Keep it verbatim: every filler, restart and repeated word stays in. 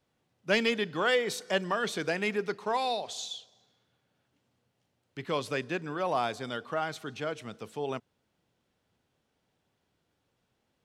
They needed grace and mercy. They needed the cross because they didn't realize in their cries for judgment the full